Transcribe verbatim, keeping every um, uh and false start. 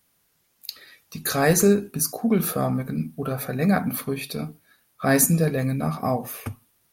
Die kreisel- bis kugelförmigen oder verlängerten Früchte reißen der Länge nach auf.